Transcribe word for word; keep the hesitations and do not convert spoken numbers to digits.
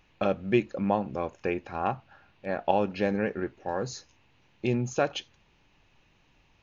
a big amount of data uh, or generate reports in such